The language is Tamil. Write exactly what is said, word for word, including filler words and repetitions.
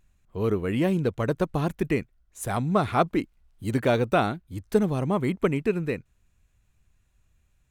ஒரு வழியா இந்த படத்த பார்த்துட்டேன், செம்ம ஹாப்பி! இதுக்காகத்தான் இத்தன வாரமா வெயிட் பண்ணிட்டு இருந்தேன்.